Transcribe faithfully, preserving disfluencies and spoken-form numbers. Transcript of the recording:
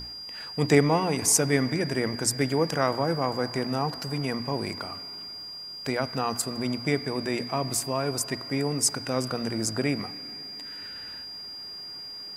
Un tie mājas saviem biedriem, kas bija otrā vaivā, vai tie nāktu viņiem palīgā. Tie atnāca un viņi piepildīja abas vaivas tik pilnas, ka tās gandrīz grima.